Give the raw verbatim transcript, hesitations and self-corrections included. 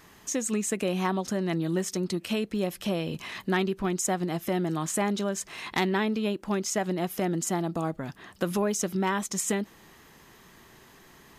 This is Lisa Gay Hamilton, and you're listening to K P F K ninety point seven F M in Los Angeles and ninety-eight point seven F M in Santa Barbara, the voice of mass dissent.